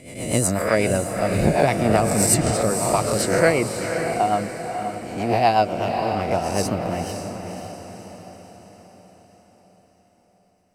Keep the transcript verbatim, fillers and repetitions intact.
isn't afraid of, of backing down from the superstore blockbuster trade. Um, you have, oh my god, that's my point.